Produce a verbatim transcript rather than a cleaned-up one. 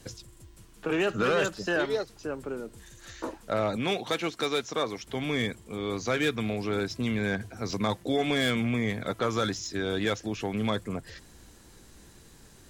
Привет, привет всем. Привет. Всем привет. А, ну, хочу сказать сразу, что мы э, заведомо уже с ними знакомы. Мы оказались, э, я слушал внимательно